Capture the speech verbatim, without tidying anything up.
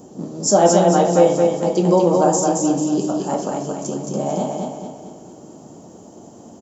So I went with my friend. I think both of us didn't really apply for anything there.